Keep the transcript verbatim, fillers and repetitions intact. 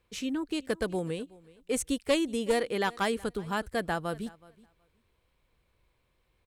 نشینوں کے کتبوں میں اس کی کئی دیگر علاقائی فتوحات کا دعویٰ بھی